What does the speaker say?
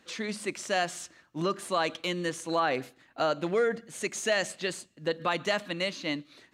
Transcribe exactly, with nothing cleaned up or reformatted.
true success looks like in this life. Uh, the word success, just that by definition,